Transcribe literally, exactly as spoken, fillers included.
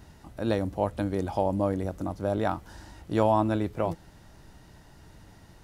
lejonparten vill ha möjligheten att välja. Jag och Anneli pratar